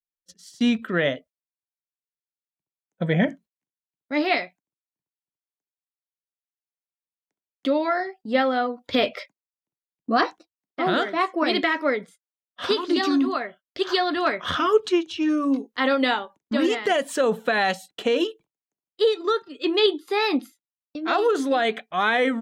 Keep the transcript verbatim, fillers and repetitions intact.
secret. Over here? Right here. Door, yellow, pick. What? Huh? Backwards. Read it backwards. Pick yellow you... door. Pick yellow door. How did you... I don't know. Don't read ask. that so fast, Kate? It looked... It made sense. It made I was sense. like, I